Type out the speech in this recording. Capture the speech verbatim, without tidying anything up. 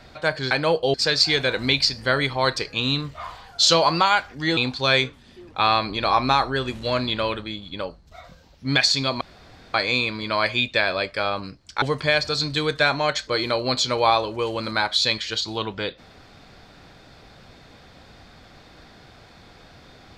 that because I know it says here that it makes it very hard to aim. So I'm not really gameplay. Um, you know, I'm not really one, you know, to be, you know, messing up my, my aim. You know, I hate that. Like, um, Overpass doesn't do it that much, but, you know, once in a while it will when the map sinks just a little bit.